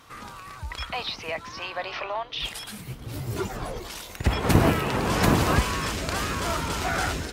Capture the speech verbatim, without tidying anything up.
H C X T ready for launch.